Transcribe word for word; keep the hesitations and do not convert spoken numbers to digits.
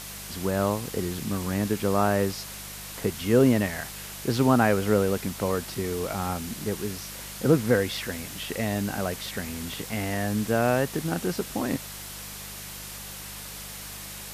as well. It is Miranda July's Kajillionaire. This is one I was really looking forward to. Um, it was it looked very strange, and I like strange, and uh, it did not disappoint.